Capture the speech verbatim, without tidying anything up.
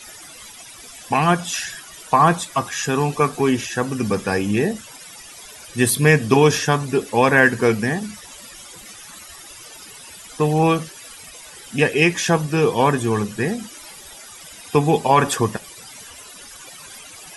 पांच पांच अक्षरों का कोई शब्द बताइए जिसमें दो शब्द और ऐड कर दें तो वो, या एक शब्द और जोड़ दें तो वो और छोटा